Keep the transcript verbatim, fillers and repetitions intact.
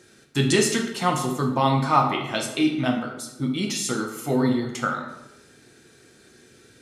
The District Council for Bangkapi has eight members, who each serve four-year terms.